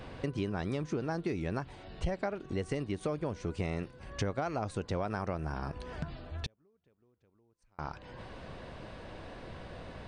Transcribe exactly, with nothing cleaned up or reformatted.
Tina Nyamshu Nan Do Yuna, Takar Lesenti Sogyong Shuken, Jogala Su Tewana Rona.